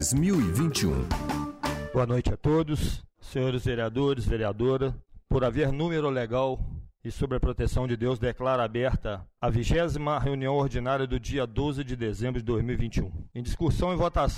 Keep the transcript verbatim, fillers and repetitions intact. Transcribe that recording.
dois mil e vinte e um. Boa noite a todos, senhores vereadores, vereadora. Por haver número legal e sob a proteção de Deus, declaro aberta a vigésima reunião ordinária do dia doze de dezembro de dois mil e vinte e um. Em discussão e votação